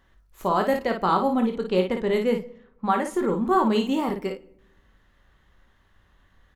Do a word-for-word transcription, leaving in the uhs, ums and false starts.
ஃபாதர்ட்ட பாவ மன்னிப்பு கேட்ட பிறகு மனசு ரொம்ப அமைதியா இருக்கு.